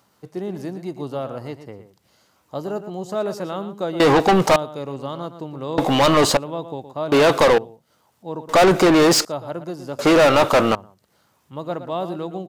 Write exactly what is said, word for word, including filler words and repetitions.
बेहतरीन ज़िंदगी गुजार रहे थे। हज़रत मूसा अलैहिस्सलाम का ये हुक्म था कि रोज़ाना तुम लोग मन और सलवा को खा लिया करो और कल के लिए इसका हरगिज़ ज़ख़ीरा न करना, मगर बाज़ लोगों